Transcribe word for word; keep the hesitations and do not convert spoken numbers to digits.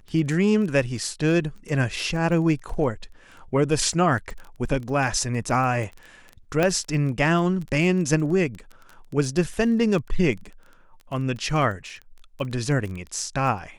He dreamed that he stood in a shadowy court, where the Snark, with a glass in its eye, dressed in gown, bands, and wig, was defending a pig on the charge of deserting its sty.